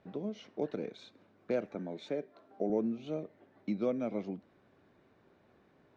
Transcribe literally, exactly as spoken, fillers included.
dos o tres, perd amb el set o l'onze i dóna resultat.